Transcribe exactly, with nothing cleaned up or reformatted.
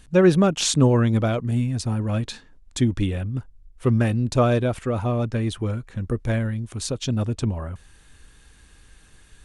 There is much snoring about me as I write, two p m, from men tired after a hard day's work and preparing for such another tomorrow.